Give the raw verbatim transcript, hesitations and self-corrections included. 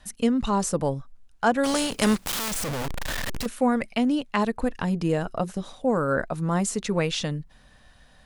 It's impossible, utterly impossible, to form any adequate idea of the horror of my situation.